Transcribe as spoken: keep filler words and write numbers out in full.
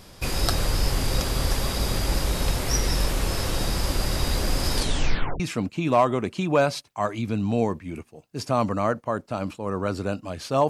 From Key Largo to Key West are even more beautiful. This is Tom Bernard, part-time Florida resident myself.